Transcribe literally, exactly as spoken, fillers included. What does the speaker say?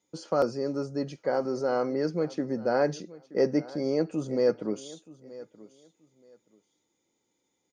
fazendas dedicadas à mesma atividade é de quinhentos metros.